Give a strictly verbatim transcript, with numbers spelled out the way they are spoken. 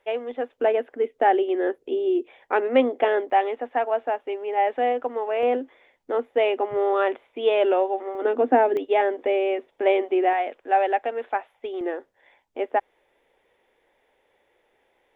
hay muchas playas cristalinas y a mí me encantan esas aguas así. Mira, eso es como ver, no sé, como al cielo, como una cosa brillante, espléndida. eh, La verdad que me fascina esa.